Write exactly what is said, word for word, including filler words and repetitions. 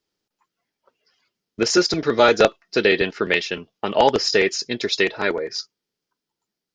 The system provides up-to-date information on all the state's interstate highways.